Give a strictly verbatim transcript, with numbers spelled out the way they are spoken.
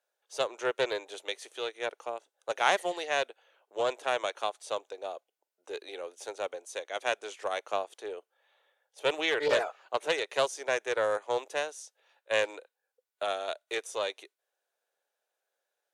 something dripping and it just makes you feel like you got a cough. Like, I've only had one time I coughed something up, that, you know, since I've been sick. I've had this dry cough, too. It's been weird, yeah. But I'll tell you, Kelsey and I did our home tests, and uh, it's like,